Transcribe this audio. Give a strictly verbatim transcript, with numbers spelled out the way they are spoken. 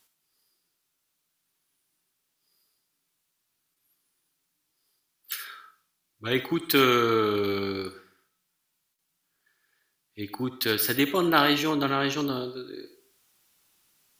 Bah écoute, euh, écoute, ça dépend de la région. Dans la région, de- de-